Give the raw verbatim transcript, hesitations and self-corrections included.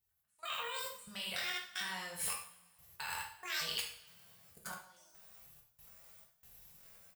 made of uh, like